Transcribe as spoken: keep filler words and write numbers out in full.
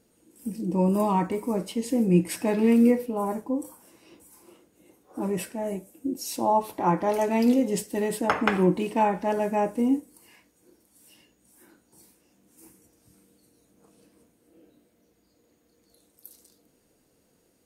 दोनों आटे को अच्छे से मिक्स कर लेंगे फ्लावर को। अब इसका एक सॉफ्ट आटा लगाएंगे, जिस तरह से अपन रोटी का आटा लगाते हैं।